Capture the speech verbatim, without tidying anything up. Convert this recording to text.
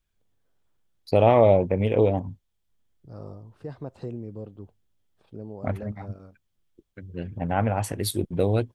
بصراحة جميل قوي يعني. اه، وفي احمد حلمي برضو افلامه عارف إن اغلبها. يعني عامل عسل اسود دوت.